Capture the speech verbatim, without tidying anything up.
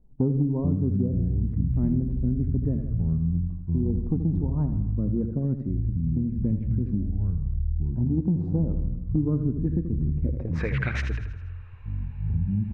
Though he was as yet in confinement only for death, he was put into irons by the authorities of the King's Bench prison, and even so, he was with difficulty kept in safe custody.